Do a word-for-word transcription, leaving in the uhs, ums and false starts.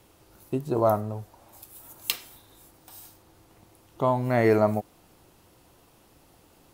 X one luôn. Con này là một